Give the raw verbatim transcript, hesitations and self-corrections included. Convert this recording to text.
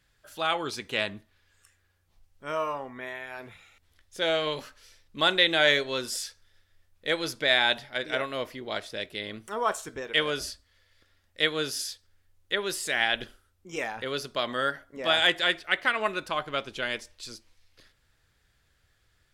Flowers again. Oh, man. So, Monday night was... It was bad. I, yeah. I don't know if you watched that game. I watched a bit of it. It was... It was... It was sad. Yeah. It was a bummer. Yeah. But I, I, I kind of wanted to talk about the Giants just...